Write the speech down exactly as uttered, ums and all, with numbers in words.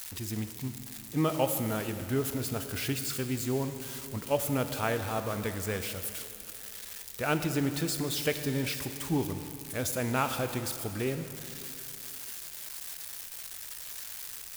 Antisemiten immer offener ihr Bedürfnis nach Geschichtsrevision und offener Teilhabe an der Gesellschaft. Der Antisemitismus steckt in den Strukturen. Er ist ein nachhaltiges Problem.